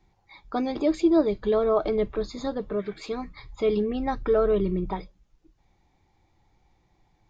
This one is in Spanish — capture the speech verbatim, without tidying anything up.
Con el dióxido de cloro en el proceso de producción se elimina cloro elemental.